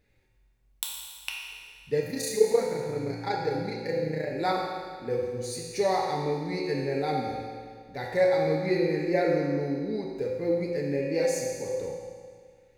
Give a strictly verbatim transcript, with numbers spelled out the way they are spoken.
Ɖevi siwo ƒe xexlẽme ade wuiene la le ʋu si tsɔa ame wuiene la me, gake ame wuienelia lolo wu teƒe wuienelia si kpɔtɔ.